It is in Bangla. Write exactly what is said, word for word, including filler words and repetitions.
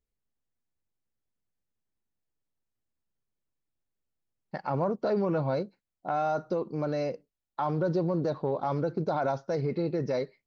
হ্যাঁ, আমারও তাই মনে হয়। আহ তো মানে আমরা যেমন দেখো, আমরা কিন্তু হা- রাস্তায় হেঁটে হেঁটে যাই,